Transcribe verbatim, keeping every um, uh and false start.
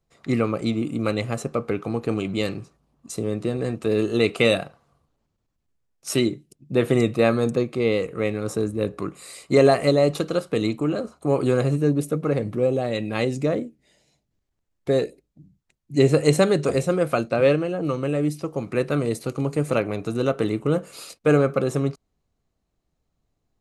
y, lo, ma- y, y maneja ese papel como que muy bien, ¿sí me entiendes? Entonces le queda. Sí, definitivamente que Reynolds es Deadpool. Y él ha, él ha hecho otras películas, como yo no sé si te has visto, por ejemplo, de la de Nice Guy, pero esa, esa me, to- esa me falta vérmela, no me la he visto completa, me he visto como que fragmentos de la película, pero me parece muy